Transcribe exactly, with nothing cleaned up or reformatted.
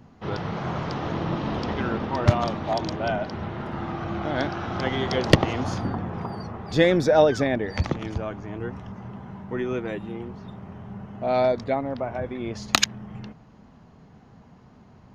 But you can report on the problem with that. All right. Can I get you guys names? James Alexander. James Alexander. Where do you live at, James? Uh, down there by Hy-Vee East.